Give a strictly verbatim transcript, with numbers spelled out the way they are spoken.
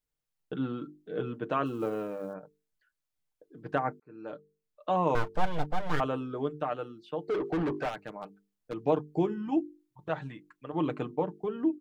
ال... البتاع ال... بتاعك ال... اه كله كله على ال... وانت على الشاطئ كله بتاعك يا معلم. البار كله متاح ليك، ما انا بقول لك البار كله